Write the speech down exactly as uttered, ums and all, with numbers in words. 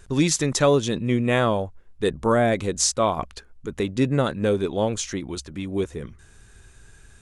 The least intelligent knew now that Bragg had stopped, but they did not know that Longstreet was to be with him.